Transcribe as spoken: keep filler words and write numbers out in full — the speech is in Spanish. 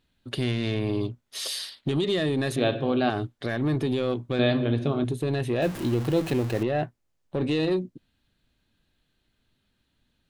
Que yo me iría de una ciudad poblada. Realmente yo, por ejemplo, en este momento estoy en una ciudad y yo creo que lo que haría, porque